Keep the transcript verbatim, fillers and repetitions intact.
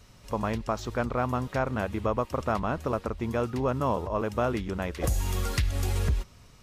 Pemain pasukan Ramangkarna di babak pertama telah tertinggal dua nol oleh Bali United.